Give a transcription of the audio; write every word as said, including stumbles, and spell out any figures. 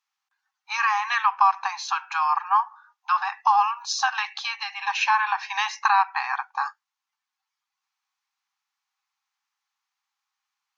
Irene lo porta in soggiorno, dove Holmes le chiede di lasciare la finestra aperta.